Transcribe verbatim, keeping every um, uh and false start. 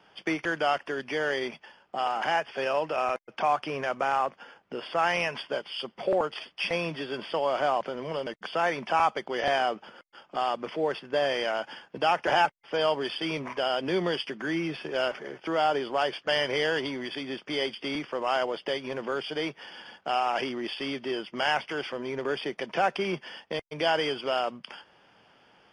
speaker, Doctor Jerry uh, Hatfield, uh, talking about the science that supports changes in soil health. And what an exciting topic we have uh, before us today. Uh, Doctor Hatfield received uh, numerous degrees uh, throughout his lifespan here. He received his P H D from Iowa State University. Uh, he received his master's from the University of Kentucky and got his uh,